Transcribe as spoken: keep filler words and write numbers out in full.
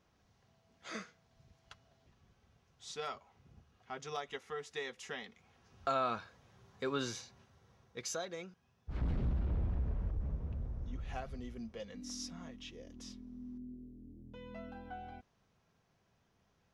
So, how'd you like your first day of training? Uh, it was exciting. You haven't even been inside yet.